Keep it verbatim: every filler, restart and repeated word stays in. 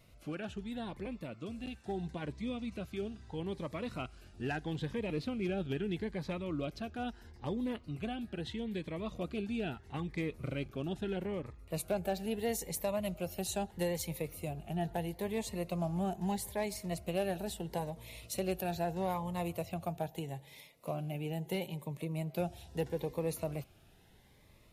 fuera subida a planta, donde compartió habitación con otra pareja. La consejera de Sanidad, Verónica Casado, lo achaca a una gran presión de trabajo aquel día, aunque reconoce el error. Las plantas libres estaban en proceso de desinfección. En el paritorio se le tomó muestra y, sin esperar el resultado, se le trasladó a una habitación compartida, con evidente incumplimiento del protocolo establecido.